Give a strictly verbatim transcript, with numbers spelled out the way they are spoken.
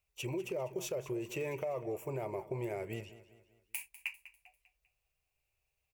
kimu kyakusatu ekyenkaaga ofuna amakumi abiri.